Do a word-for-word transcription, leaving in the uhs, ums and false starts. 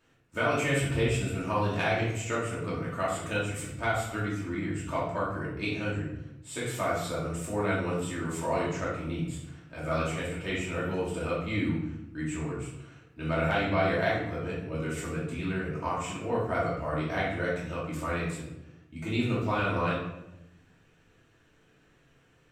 Valley Transportation has been hauling ag and construction equipment across the country for the past thirty-three years. Call Parker at eight hundred, six five seven, four nine one zero for all your trucking needs. At Valley Transportation, our goal is to help you reach yours. No matter how you buy your ag equipment, whether it's from a dealer, an auction, or a private party, AgDirect can help you finance it. You can even apply online